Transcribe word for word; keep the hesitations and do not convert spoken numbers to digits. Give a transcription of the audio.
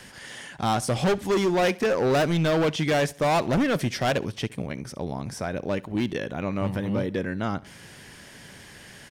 Uh, so hopefully you liked it. Let me know what you guys thought. Let me know if you tried it with chicken wings alongside it like we did. I don't know mm-hmm. if anybody did or not.